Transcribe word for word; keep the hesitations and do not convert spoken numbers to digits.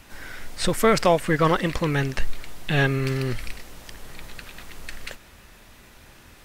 So first off, we're gonna implement um,